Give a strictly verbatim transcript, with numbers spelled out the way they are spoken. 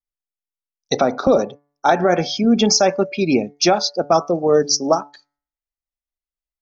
If I could, I'd write a huge encyclopedia just about the words luck.